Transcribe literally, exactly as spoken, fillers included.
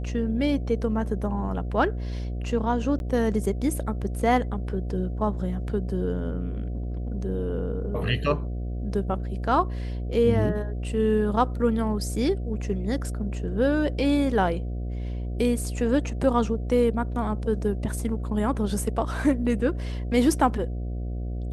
tu mets tes tomates dans la poêle, tu rajoutes euh, les épices, un peu de sel, un peu de poivre et un peu de, de, Paprika. de paprika. Et Mhm. euh, tu râpes l'oignon aussi, ou tu le mixes comme tu veux, et l'ail. Et si tu veux, tu peux rajouter maintenant un peu de persil ou coriandre, je sais pas, les deux, mais juste un peu.